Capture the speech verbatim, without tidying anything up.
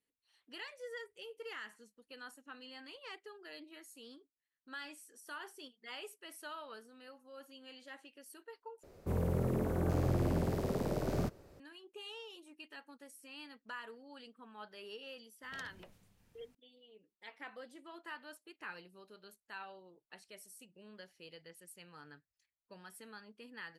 Grandes entre aspas, porque nossa família nem é tão grande assim, mas só assim, dez pessoas, o meu vozinho ele já fica super confuso. Não entende o que tá acontecendo, barulho incomoda ele, sabe? Ele acabou de voltar do hospital. Ele voltou do hospital, acho que essa segunda-feira dessa semana, com uma semana internado.